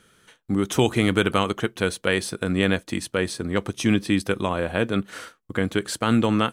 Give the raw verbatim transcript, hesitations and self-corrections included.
We were talking a bit about the crypto space and the N F T space and the opportunities that lie ahead, and we're going to expand on that